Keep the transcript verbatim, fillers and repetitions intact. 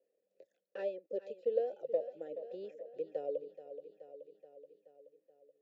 I am particular about my Beef Vindaloo.